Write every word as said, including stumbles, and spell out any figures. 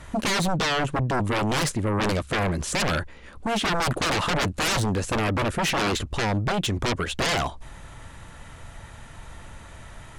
one thousand dollars would do very nicely for running a farm in summer. We should have made quite a hundred thousand to send our beneficiaries to Palm Beach in proper style.